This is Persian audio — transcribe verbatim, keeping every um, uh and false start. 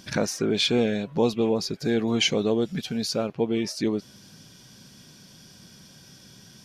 خسته بشه باز به واسطه روح شادابت میتونی سرپا بایستی و